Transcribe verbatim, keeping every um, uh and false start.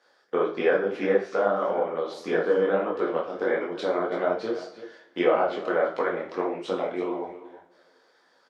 Los días de fiesta o los días de verano, pues vas a tener muchas más ganancias y vas a superar, por ejemplo, un salario